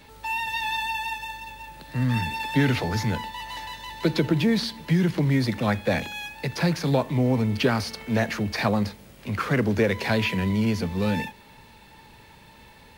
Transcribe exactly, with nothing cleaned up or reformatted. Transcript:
Mm, beautiful, isn't it? But to produce beautiful music like that, it takes a lot more than just natural talent, incredible dedication and years of learning.